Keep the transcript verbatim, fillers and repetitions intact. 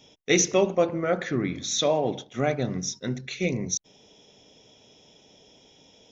They spoke about Mercury, salt, dragons, and kings.